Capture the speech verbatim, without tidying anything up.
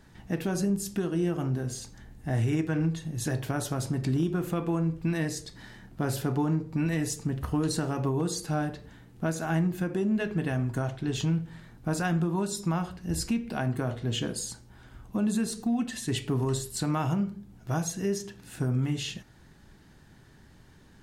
Etwas Inspirierendes. Erhebend ist etwas, was mit Liebe verbunden ist, was verbunden ist mit größerer Bewusstheit, was einen verbindet mit einem Göttlichen, was einem bewusst macht, es gibt ein Göttliches. Und es ist gut, sich bewusst zu machen, was ist für mich